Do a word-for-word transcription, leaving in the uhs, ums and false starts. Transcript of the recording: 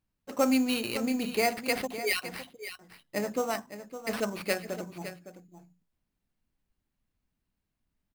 com a Mimi, a Mimi Cat, que é essa criança. Era toda, era toda essa música era espetacular.